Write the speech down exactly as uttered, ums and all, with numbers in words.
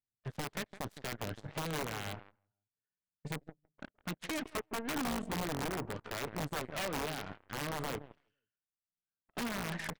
It's a Texas schedule. Hey, uh, he's like, I can't, we're going to use the new rule book, right? He's like, oh, yeah. And I was like, oh, I should